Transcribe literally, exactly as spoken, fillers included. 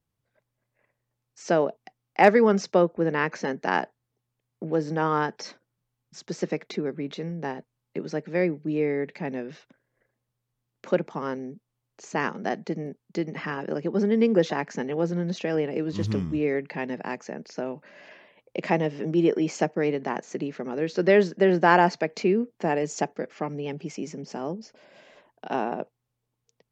So everyone spoke with an accent that was not specific to a region, that it was like a very weird kind of put upon sound that didn't didn't have, like, it wasn't an English accent, it wasn't an Australian, it was just mm-hmm. a weird kind of accent. So it kind of immediately separated that city from others. So there's there's that aspect too that is separate from the N P Cs themselves. Uh,